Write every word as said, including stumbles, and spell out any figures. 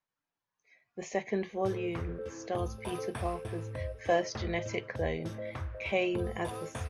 The second volume stars Peter Parker's first genetic clone, Kaine, as the